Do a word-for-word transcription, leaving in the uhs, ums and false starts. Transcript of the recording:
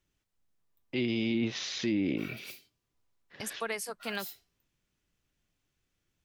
Y sí. Es por eso que no